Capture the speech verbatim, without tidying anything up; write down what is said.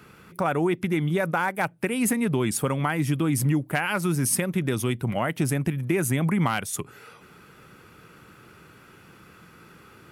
declarou epidemia da agá três ene dois. Foram mais de dois mil casos e cento e dezoito mortes entre dezembro e março.